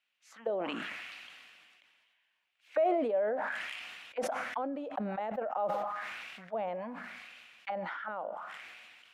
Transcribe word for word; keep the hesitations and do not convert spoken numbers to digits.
slowly. Failure is only a matter of when and how.